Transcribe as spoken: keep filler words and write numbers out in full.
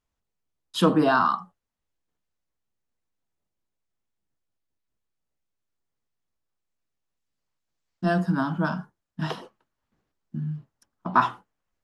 手表。没有可能是吧？哎，嗯，好吧。